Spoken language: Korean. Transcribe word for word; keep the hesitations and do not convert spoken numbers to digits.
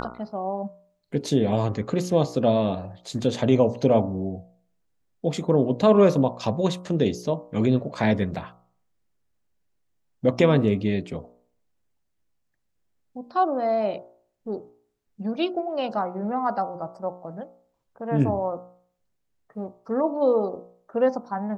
시작해서. 그치. 아, 근데 크리스마스라 진짜 자리가 없더라고. 혹시 그럼 오타루에서 막 가보고 싶은 데 있어? 여기는 꼭 가야 된다. 몇 개만 얘기해줘. 오타루에 그 유리공예가 유명하다고 나 들었거든? 응. 그래서 그 블로그 글에서 봤는데